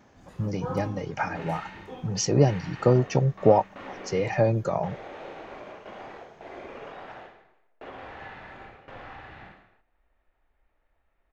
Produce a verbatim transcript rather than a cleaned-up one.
近年印尼排華，唔少人移居中國或者香港